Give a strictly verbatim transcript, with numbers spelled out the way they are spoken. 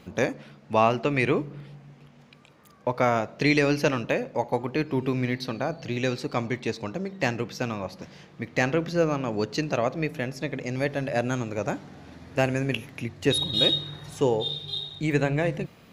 అంటే వాళ్ళతో మీరు ఒక త్రీ లెవెల్స్ అని ఉంటాయి, ఒక్కొక్కటి టూ టూ మినిట్స్ ఉంటాయి. ఆ త్రీ లెవెల్స్ కంప్లీట్ చేసుకుంటే మీకు టెన్ రూపీస్ అనేది వస్తాయి. మీకు టెన్ రూపీస్ అన్న వచ్చిన తర్వాత మీ ఫ్రెండ్స్ని ఇక్కడ ఇన్వైట్ అండ్ ఎర్న్ అని ఉంది కదా, దాని మీద మీరు క్లిక్ చేసుకోండి. సో ఈ విధంగా అయితే